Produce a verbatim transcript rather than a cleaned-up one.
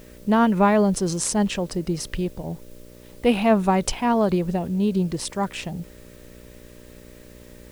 Nonviolence is essential to these people. They have vitality without needing destruction.